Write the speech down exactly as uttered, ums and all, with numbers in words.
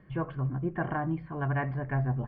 Jocs del Mediterrani celebrats a Casablanca.